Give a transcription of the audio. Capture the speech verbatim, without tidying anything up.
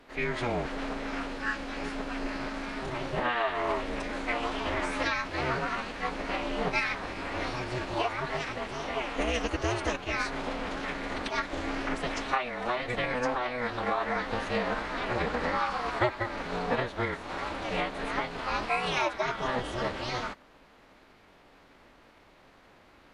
years old. Hey, look at those duckies. There's a tire. Why is there a tire in the water at this end? That is weird. Yeah, it's a tiny.